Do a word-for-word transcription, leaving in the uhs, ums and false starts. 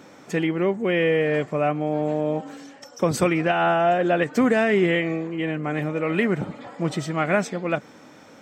este libro pues podamos consolidar la lectura y en, y en el manejo de los libros. Muchísimas gracias por la